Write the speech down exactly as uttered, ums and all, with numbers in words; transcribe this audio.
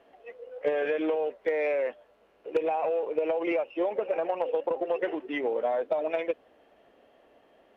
eh, de lo que de la de la obligación que tenemos nosotros como ejecutivo, ¿verdad? Esta es una